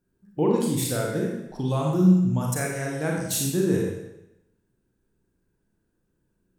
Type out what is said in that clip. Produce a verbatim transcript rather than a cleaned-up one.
Oradaki işlerde kullandığın materyaller içinde de